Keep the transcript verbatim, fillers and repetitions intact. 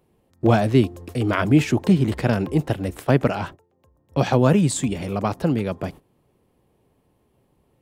waa adeeg ay macaamiishu ka heli karaan internet fiber ah oo xawaarihiisu yahay labaatan megabyte